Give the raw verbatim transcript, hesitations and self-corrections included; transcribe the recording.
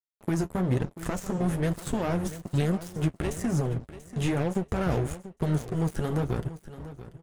coisa com a mira. Faça movimentos suaves, lentos, de precisão, de alvo para alvo, como estou mostrando agora.